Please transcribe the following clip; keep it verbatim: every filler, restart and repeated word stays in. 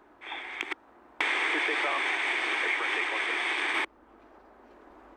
Two six off. Take one six.